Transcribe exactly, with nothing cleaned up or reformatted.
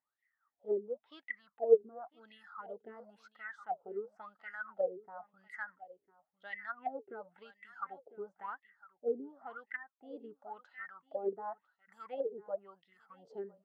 लिखित रिपोर्टमा उनीहरूका निष्कर्षहरू सङ्कलन गरेका हुन्छन् र नयाँ प्रवृत्तिहरू खोज्दा उनीहरूका ती रिपोर्टहरू पढ्दा धेरै उपयोगी हुन्छन्।